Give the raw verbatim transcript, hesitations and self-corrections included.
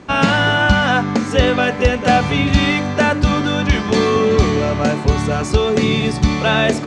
Cê vai tentar fingir que tá tudo de boa, vai forçar sorriso pra esconder.